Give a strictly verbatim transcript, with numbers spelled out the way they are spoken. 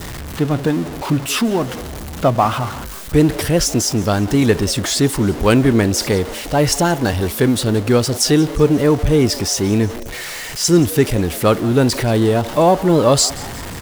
Det var den kultur, der var her. Bent Christensen var en del af det succesfulde Brøndby-mandskab, der i starten af halvfemserne gjorde sig til på den europæiske scene. Siden fik han et flot udlandskarriere og opnåede også